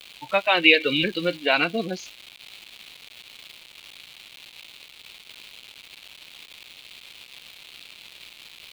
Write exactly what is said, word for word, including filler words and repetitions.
मौका कहाँ दिया तुमने, तुम्हें तो जाना था बस।